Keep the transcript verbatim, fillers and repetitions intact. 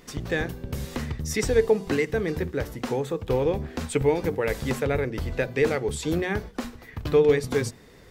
cita. Sí se ve completamente plasticoso todo. Supongo que por aquí está la rendijita de la bocina. Todo esto es